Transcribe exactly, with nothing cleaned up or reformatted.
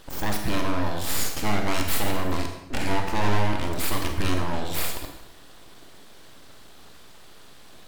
First panel is Kilowatt Settlement Monocular, and the second panel is